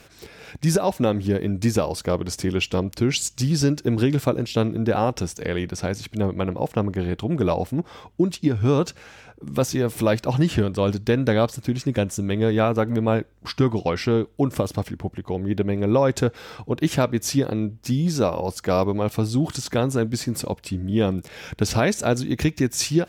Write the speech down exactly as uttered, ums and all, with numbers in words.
Diese Aufnahmen hier in dieser Ausgabe des Telestammtischs, die sind im Regelfall entstanden in der Artist Alley. Das heißt, ich bin da mit meinem Aufnahmegerät rumgelaufen und ihr hört, was ihr vielleicht auch nicht hören solltet, denn da gab es natürlich eine ganze Menge, ja, sagen wir mal, Störgeräusche, unfassbar viel Publikum, jede Menge Leute und ich habe jetzt hier an dieser Ausgabe mal versucht, das Ganze ein bisschen zu optimieren. Das heißt also, ihr kriegt jetzt hier